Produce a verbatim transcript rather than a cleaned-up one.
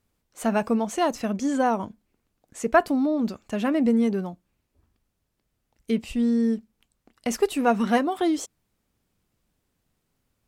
Ça va commencer à te faire bizarre. C'est pas ton monde, t'as jamais baigné dedans. Et puis, est-ce que tu vas vraiment réussir ?